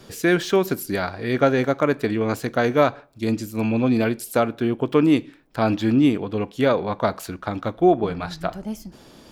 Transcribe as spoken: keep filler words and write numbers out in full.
エスエフ 小説や映画で描かれているような世界が現実のものになりつつあるということに単純に驚きやワクワクする感覚を覚えました。本当ですね。